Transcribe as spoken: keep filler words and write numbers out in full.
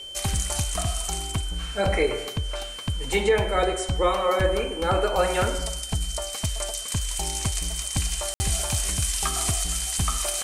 Okay, the ginger and garlic's brown already. Now the onion.